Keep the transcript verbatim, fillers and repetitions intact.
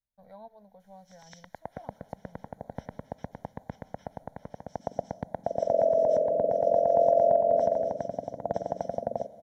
영화 보는 거 좋아하세요? 아니면 친구랑 같이 보는 거 좋아하세요?